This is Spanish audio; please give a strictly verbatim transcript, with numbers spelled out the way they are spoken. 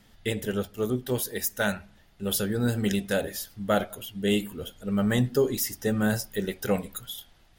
Entre los productos están los aviones militares, barcos, vehículos, armamento y sistemas electrónicos.